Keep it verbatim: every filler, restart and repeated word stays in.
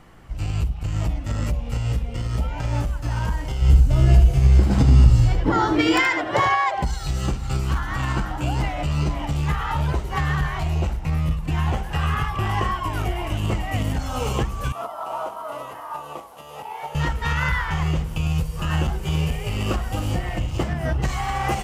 Pull me out of bed.